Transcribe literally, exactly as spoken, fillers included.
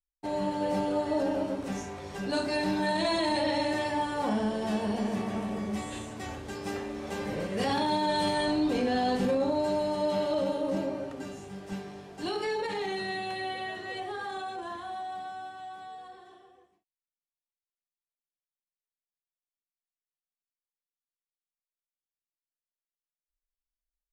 Look at my eyes, eran milagros. Lo que me dejaba.